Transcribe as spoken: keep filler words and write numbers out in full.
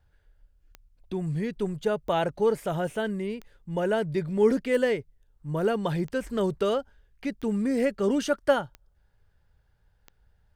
तुम्ही तुमच्या पार्कोर साहसांनी मला दिङ्गमूढ केलंय! मला माहीतच नव्हतं की तुम्ही हे करू शकता.